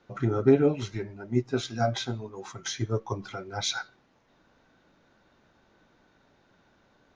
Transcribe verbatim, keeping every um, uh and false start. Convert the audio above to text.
A la primavera, els vietnamites llancen una ofensiva contra Nha San.